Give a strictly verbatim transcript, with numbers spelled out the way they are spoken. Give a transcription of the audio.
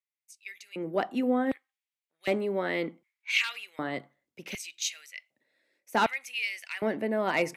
You're doing what you want, when you want, how you want, because you chose it. Sovereignty is, I want vanilla ice